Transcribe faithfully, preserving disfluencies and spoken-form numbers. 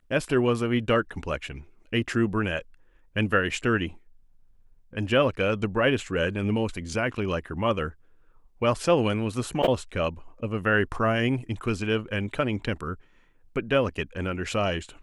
Esther was of a dark complexion, a true brunette, and very sturdy. Angelica, the brightest red and the most exactly like her mother, while Selwyn was the smallest cub, of a very prying, inquisitive, and cunning temper, but delicate and undersized.